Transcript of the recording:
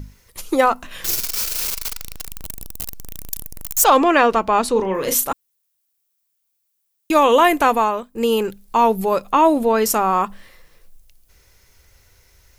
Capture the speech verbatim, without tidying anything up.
Ja se on monella tapaa surullista. Jollain tavalla niin auvo, auvoisaa